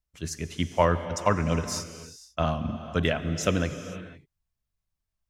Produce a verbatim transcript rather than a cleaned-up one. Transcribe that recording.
just get heap hard. It's hard to notice. Um, but yeah, when something like